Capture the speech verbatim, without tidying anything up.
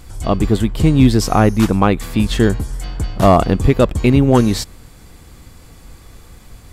uh, because we can use this I D the mic feature uh, and pick up anyone you